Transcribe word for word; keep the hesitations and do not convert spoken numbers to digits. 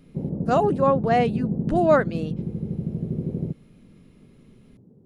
Go your way, you bore me.